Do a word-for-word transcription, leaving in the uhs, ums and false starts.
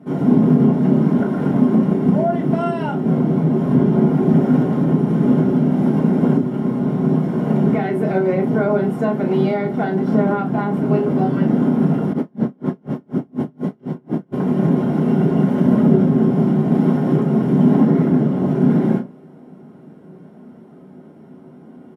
Guys are over there throwing stuff in the air, trying to show how fast the wind's blowing.